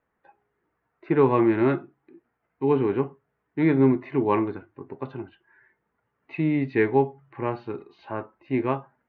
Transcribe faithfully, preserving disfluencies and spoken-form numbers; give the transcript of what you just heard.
t로 가면은 이거죠, 그죠? 여기도 넣으면 t로 구하는 거죠. 또 똑같잖아요. t제곱 플러스 사 t가